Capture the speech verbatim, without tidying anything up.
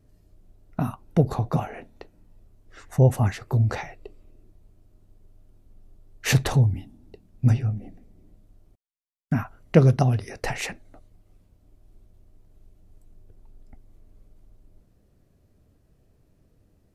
啊，不可告人的。佛法是公开的，是透明的，没有秘密。啊，这个道理也太深了。